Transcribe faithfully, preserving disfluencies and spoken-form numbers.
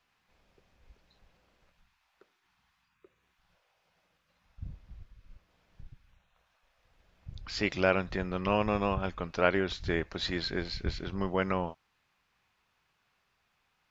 Sí, claro, entiendo. No, no, no, al contrario, este, pues sí, es, es, es, es muy bueno.